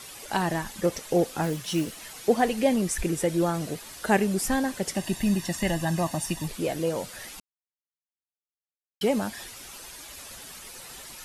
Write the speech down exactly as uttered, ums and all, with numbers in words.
r dot org. Uhali gani msikilizaji wangu? Karibu sana katika kipindi cha Sera za Ndoa kwa siku hii ya leo. Jema